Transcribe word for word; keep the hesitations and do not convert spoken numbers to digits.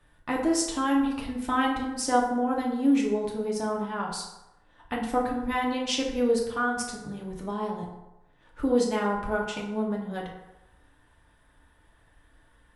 At this time he confined himself more than usual to his own house, and for companionship he was constantly with Violet, who was now approaching womanhood.